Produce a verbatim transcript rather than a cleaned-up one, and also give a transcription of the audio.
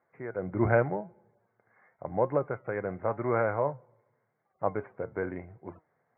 jeden druhému a modlete se jeden za druhého, abyste byli uzdraveni.